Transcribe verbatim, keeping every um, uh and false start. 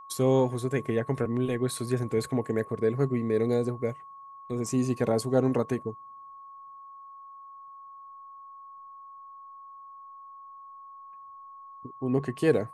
Justo, justo te quería comprarme un Lego estos días, entonces como que me acordé del juego y me dieron ganas de jugar. No sé si, si querrás jugar un ratico. Uno que quiera.